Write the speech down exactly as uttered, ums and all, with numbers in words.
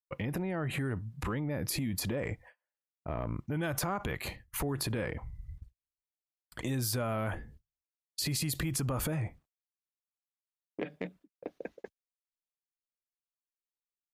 But Anthony and I are here to bring that to you today. Um, and that topic for today is uh, Cece's Pizza Buffet.